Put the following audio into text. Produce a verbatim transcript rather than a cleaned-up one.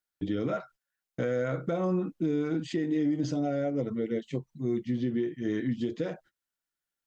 diyorlar. E, ben onun e, şeyini evini sana ayarlarım öyle çok e, cüzi bir e, ücrete.